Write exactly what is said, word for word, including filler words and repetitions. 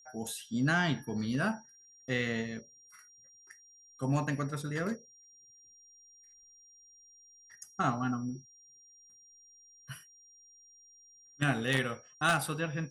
cocina y comida. Eh, ¿Cómo te encuentras el día de hoy? Ah, bueno, me alegro. Ah, sos de Argentina.